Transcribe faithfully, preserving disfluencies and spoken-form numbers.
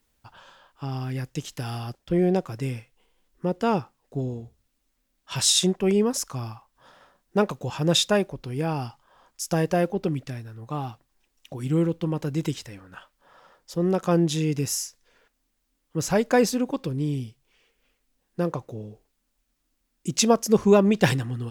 あやってきたという中で、またこう発信といいますか、なんかこう話したいことや伝えたいことみたいなのがいろいろとまた出てきたような、そんな感じです。再開することになんかこう一抹の不安みたいなもの